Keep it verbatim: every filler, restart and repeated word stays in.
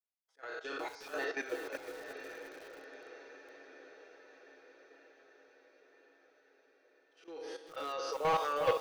شوف أنا صراحة